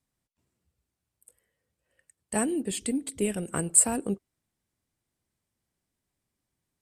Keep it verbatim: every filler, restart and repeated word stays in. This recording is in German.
Dann bestimmt deren Anzahl und